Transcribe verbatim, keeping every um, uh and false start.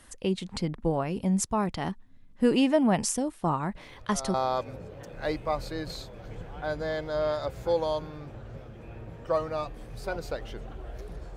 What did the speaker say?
agented boy in Sparta, who even went so far as to um, eight buses and then uh, a full-on grown-up centre section.